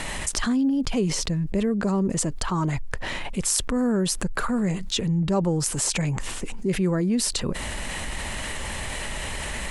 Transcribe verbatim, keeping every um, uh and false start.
A tiny taste of bitter gum is a tonic. It spurs the courage and doubles the strength if you are used to it.